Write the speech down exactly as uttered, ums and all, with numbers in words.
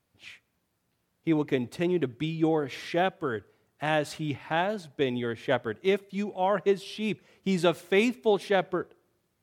He will continue to be your shepherd as he has been your shepherd. If you are his sheep, he's a faithful shepherd.